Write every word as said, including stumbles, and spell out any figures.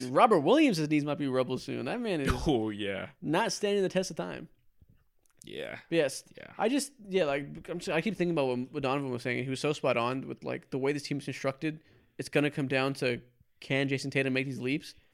Robert Williams' knees might be rubble soon. That man is oh yeah not standing the test of time. Yeah. Yes. Yeah. I just yeah like I'm just, I keep thinking about what, what Donovan was saying. He was so spot on with like the way this team is constructed. It's gonna come down to can Jason Tatum make these leaps?